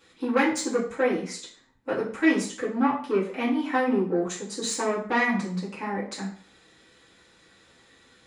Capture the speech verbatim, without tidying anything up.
He went to the priest, but the priest could not give any holy water to so abandoned a character.